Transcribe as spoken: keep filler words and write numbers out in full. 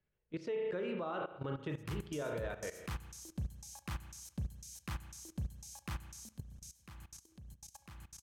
इसे कई बार मंचित भी किया गया है।